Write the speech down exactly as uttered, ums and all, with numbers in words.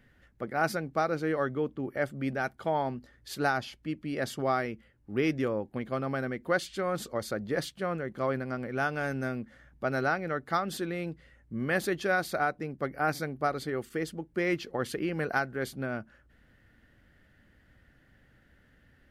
Pag-asang para sa iyo or go to fb.com slash ppsy radio. Kung ikaw naman na may questions or suggestion or ikaw ay nangangailangan ng panalangin or counseling, message us sa ating Pag-asang para sa iyo Facebook page or sa email address na